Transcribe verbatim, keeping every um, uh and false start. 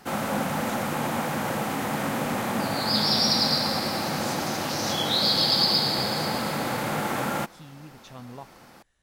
Key which unlock